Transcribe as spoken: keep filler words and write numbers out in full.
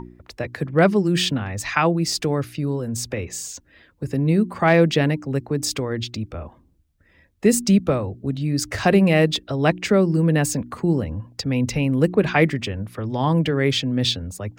that could revolutionize how we store fuel in space with a new cryogenic liquid storage depot. This depot would use cutting-edge electroluminescent cooling to maintain liquid hydrogen for long-duration missions like